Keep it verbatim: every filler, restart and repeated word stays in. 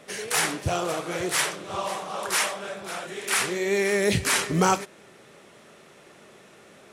أنت وبيت الله أوطن النبي